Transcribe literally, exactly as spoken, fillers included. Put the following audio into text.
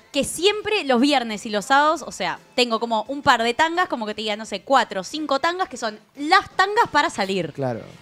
que siempre los viernes y los sábados, o sea, tengo como un par de tangas, como que te diga, no sé, cuatro o cinco tangas que son las tangas para salir. Claro.